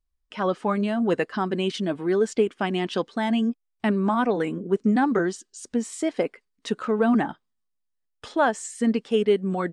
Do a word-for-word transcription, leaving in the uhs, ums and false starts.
California with a combination of real estate financial planning and modeling with numbers specific to Corona, plus syndicated more